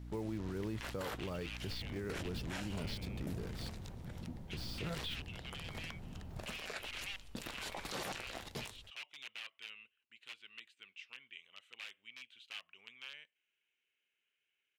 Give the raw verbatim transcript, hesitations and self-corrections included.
where we really felt like the Spirit was leading us to do this. It's such... talking about them because it makes them trending, and I feel like we need to stop doing that.